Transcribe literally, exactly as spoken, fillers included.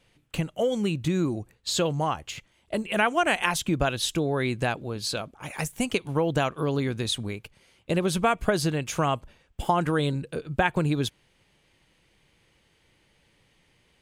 can only do so much. And and I want to ask you about a story that was, uh, I, I think it rolled out earlier this week. And it was about President Trump pondering uh, back when he was